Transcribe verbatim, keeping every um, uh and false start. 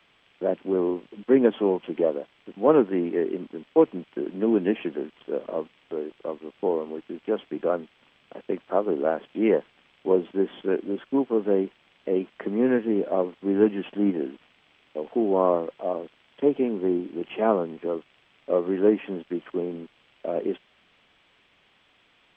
that will bring us all together. One of the uh, important uh, new initiatives uh, of, uh, of the forum, which has just begun, I think probably last year, was this uh, this group of a, a community of religious leaders uh, who are uh, taking the, the challenge of, of relations between uh,